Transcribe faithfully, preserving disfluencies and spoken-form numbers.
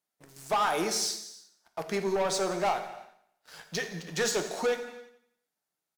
vice of people who aren't serving God. Just a quick